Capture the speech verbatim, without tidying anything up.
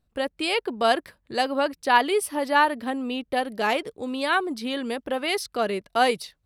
प्रत्येक वर्ष लगभग चालिस हजार घन मीटर गादि उमियाम झीलमे प्रवेश करैत अछि।